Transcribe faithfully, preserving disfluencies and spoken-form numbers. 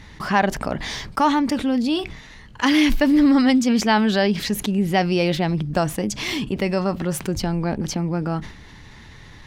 Hardcore. Kocham tych ludzi, ale w pewnym momencie myślałam, że ich wszystkich zawiję, już miałam ich dosyć i tego po prostu ciągłe, ciągłego